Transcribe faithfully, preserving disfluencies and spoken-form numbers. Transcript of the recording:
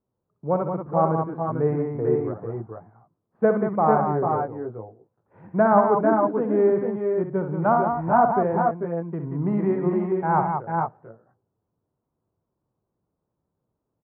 One of the promises made to Abraham. seventy-five years old. Now, what now what is, is, it does not happen, happen immediately after. after.